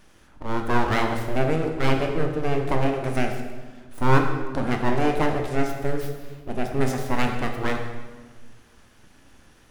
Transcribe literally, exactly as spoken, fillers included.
although I was living by the ultimate common disease, for to have a legal existence it is necessary that way.